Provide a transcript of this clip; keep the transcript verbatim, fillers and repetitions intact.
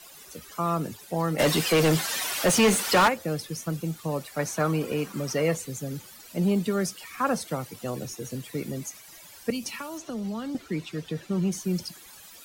to calm, inform, educate him, as he is diagnosed with something called trisomy eight mosaicism, and he endures catastrophic illnesses and treatments. But he tells the one creature to whom he seems to